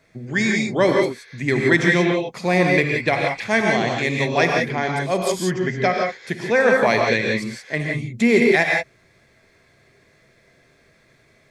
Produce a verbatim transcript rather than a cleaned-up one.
rewrote the original Clan McDuck timeline in the life and times of Scrooge McDuck to clarify things, and he did at